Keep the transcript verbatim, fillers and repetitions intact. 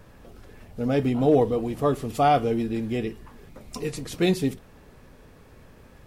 There may be more, but we've heard from five of you that didn't get it. It's expensive.